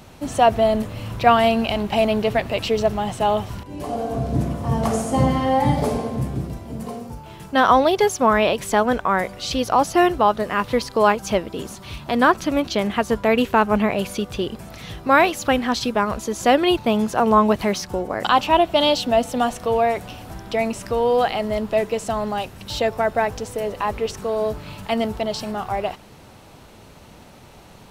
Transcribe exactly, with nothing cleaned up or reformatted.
So I've been drawing and painting different pictures of myself. Not only does Mari excel in art, she is also involved in after-school activities, and not to mention has a thirty-five on her A C T. Mari explained how she balances so many things along with her schoolwork. I try to finish most of my schoolwork during school and then focus on like show choir practices after school and then finishing my art at